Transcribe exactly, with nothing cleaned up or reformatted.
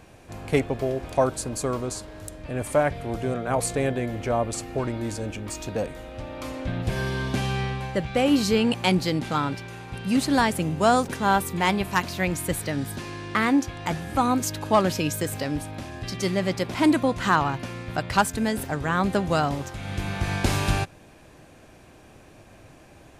capable parts and service. And in fact, we're doing an outstanding job of supporting these engines today. The Beijing Engine Plant, utilizing world-class manufacturing systems and advanced quality systems to deliver dependable power for customers around the world.